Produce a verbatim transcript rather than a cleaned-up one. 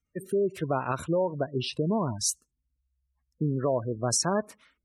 فکر و اخلاق و اجتماع است. این راه وسط